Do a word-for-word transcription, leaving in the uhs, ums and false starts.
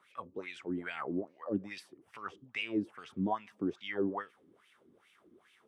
of Blaze were you at? Are these first days, first month, first year? Where?